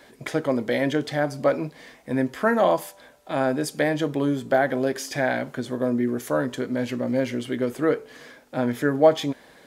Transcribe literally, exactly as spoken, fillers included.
and click on the Banjo Tabs button, and then print off uh, this Banjo Blues Bag of Licks tab, because we're going to be referring to it measure by measure as we go through it. Um, if you're watching